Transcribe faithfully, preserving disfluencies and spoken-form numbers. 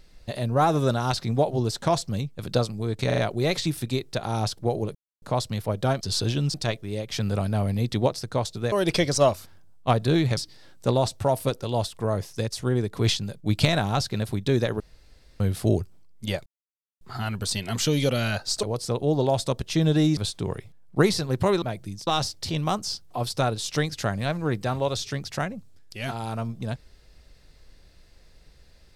And rather than asking, what will this cost me if it doesn't work out, we actually forget to ask, what will it cost me if I don't decisions, take the action that I know I need to. What's the cost of that? Sorry to kick us off. I do have the lost profit, the lost growth. That's really the question that we can ask, and if we do that, move forward. Yeah, one hundred percent. I'm sure you got a... St- What's the, all the lost opportunities of a story? Recently, probably make these last ten months, I've started strength training. I haven't really done a lot of strength training. Yeah. Uh, and I'm, you know...